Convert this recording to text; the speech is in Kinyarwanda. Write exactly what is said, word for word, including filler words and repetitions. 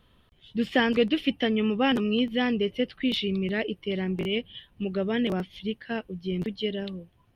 Dusanzwe dufitanye umubano mwiza ndetse twishimira iterambere umugabane wa Afurika ugenda ugeraho.